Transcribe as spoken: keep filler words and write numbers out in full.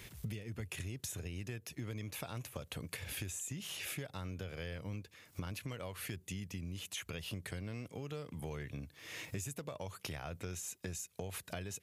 Wer über Krebs redet, übernimmt Verantwortung für sich, für andere und manchmal auch für die, die nicht sprechen können oder wollen. Es ist aber auch klar, dass es oft alles